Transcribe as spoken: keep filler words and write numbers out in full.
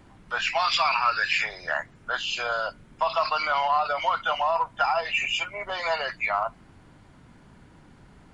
بس ما صار هذا الشيء يعني، بس فقط انه هذا مؤتمر تعايش السلمي بين الاديان.